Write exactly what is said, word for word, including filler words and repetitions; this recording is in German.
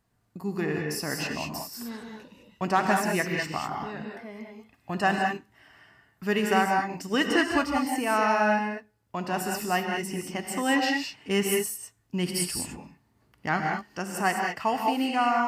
Google Search nutzt. Ja, okay. Und da kannst du wirklich sparen. Ja, okay. Und dann würde ich sagen, dritte Potenzial, und das ist vielleicht ein bisschen ketzerisch, ist nichts tun. Ja, das ist halt, kauf weniger